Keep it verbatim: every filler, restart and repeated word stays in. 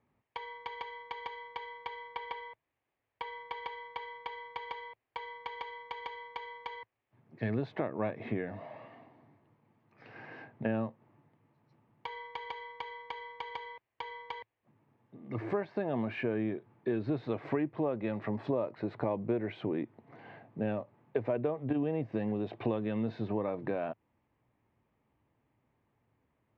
Okay, let's start right here. Now, the first thing I'm going to show you is this is a free plugin from Flux. It's called Bittersweet. Now, if I don't do anything with this plugin, this is what I've got.